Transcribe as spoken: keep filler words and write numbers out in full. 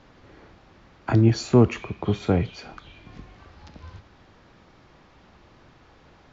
Они сочку кусаются.